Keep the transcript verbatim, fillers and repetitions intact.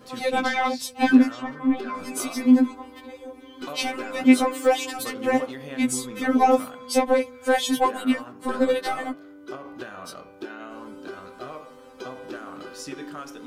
Two pieces, down, down, up, up, down, but you want your hand moving the whole time. Down, up, up, down, up, down, down, up, up, down, up. See the constant